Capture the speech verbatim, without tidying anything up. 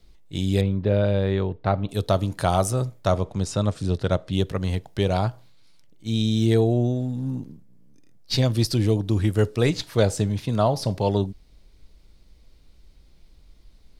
E ainda eu tava, eu tava em casa, tava começando a fisioterapia para me recuperar. E eu tinha visto o jogo do River Plate, que foi a semifinal. São Paulo